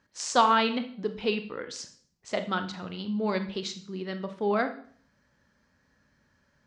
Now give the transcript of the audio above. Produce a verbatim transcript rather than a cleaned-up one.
"Sign the papers," said Montoni, more impatiently than before.